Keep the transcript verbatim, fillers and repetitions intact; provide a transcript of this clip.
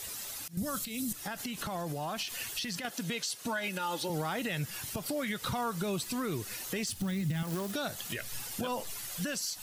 working at the car wash. She's got the big spray nozzle, right? And before your car goes through, they spray it down real good. Yeah. Well, yep. this